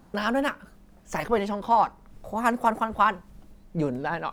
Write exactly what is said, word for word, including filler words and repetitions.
น้ำนั่นน่ะใส่เข้าไปในช่องคลอดควันควันควันควันหยุ่นได้เนาะ